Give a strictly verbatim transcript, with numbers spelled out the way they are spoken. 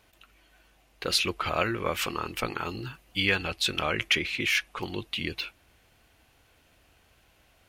Das Lokal war von Anfang an eher national-tschechisch konnotiert.